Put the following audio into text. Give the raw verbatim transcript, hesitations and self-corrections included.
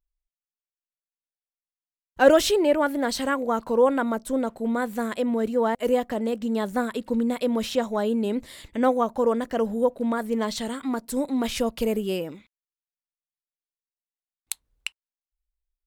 Rũcinĩ rwa thinacara gũgakorwo na matuna kuma thaa ĩmwe riũa rĩakane nginya thaa ikũmi na ĩmwe cia hwaĩ-inĩ, na no gũgakorwo na karũhuho kuma thinacara matu macokererie.